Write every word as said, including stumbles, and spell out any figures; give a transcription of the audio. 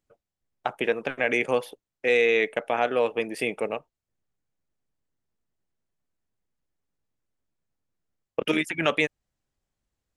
aspirando a tener hijos, eh, capaz a los veinticinco, ¿no? O tú dices que no piensas.